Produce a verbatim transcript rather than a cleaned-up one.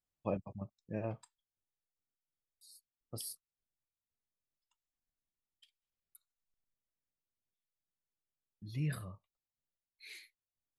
Einfach mal. Ja. Was, Lehrer.